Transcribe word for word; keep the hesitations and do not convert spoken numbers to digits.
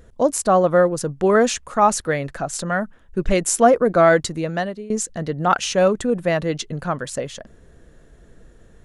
Old Stolliver was a boorish, cross-grained customer who paid slight regard to the amenities and did not show to advantage in conversation.